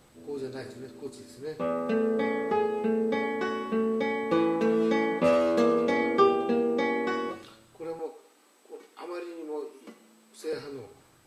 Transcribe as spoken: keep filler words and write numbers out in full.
こうじゃないですね、こっちですね。これもあまりにも正反応